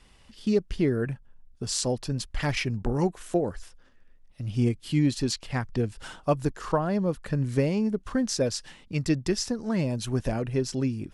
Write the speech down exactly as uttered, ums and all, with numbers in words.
he appeared, the Sultan's passion broke forth, and he accused his captive of the crime of conveying the princess into distant lands without his leave.